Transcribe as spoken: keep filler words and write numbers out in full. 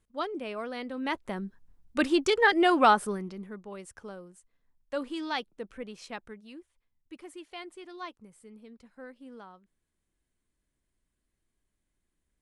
One day Orlando met them, but he did not know Rosalind in her boy's clothes, though he liked the pretty shepherd youth, because he fancied a likeness in him to her he loved.